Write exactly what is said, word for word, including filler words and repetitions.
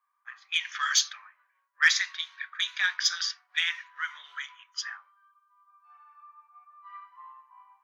as in first time, resetting the quick access, then removing itself.